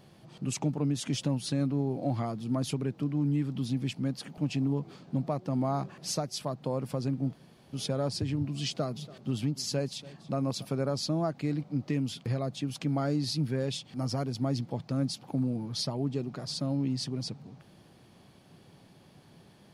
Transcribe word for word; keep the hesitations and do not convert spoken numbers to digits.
dos compromissos que estão sendo honrados, mas sobretudo o nível dos investimentos que continua num patamar satisfatório, fazendo com que o Ceará seja um dos estados, dos vinte e sete da nossa federação, aquele em termos relativos que mais investe nas áreas mais importantes como saúde, educação e segurança pública.